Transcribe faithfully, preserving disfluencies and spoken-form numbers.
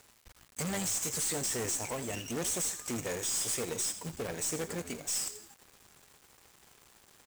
En la institución se desarrollan diversas actividades sociales, culturales y recreativas.